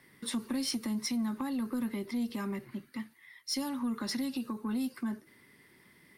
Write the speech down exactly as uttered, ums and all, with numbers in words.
kutsub president sinna palju kõrgeid riigiametnikke, sealhulgas Riigikogu liikmed